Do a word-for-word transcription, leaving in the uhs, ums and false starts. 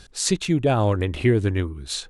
Sit you down and hear the news.